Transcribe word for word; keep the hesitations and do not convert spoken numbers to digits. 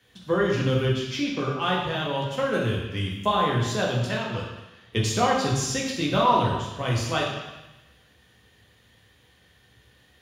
version of its cheaper iPad alternative, the Fire seven tablet. It starts at sixty dollars, priced slightly